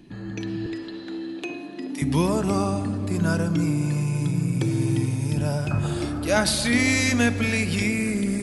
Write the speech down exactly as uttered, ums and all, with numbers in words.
μπορώ την αρμήρα κι ας είμαι πληγή.